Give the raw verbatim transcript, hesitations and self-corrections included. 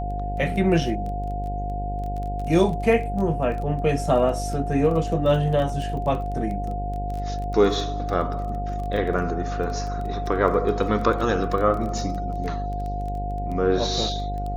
É que imagino, eu o que é que me vai compensar a sessenta euros quando há ginásios que eu pago trinta? Pois, pá, é grande a diferença. Eu pagava, eu também pagava, aliás, eu pagava vinte e cinco, não é? Mas, okay.